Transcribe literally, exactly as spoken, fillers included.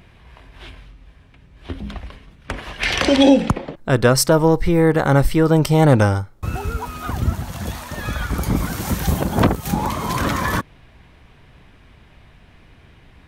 A dust devil appeared on a field in Canada.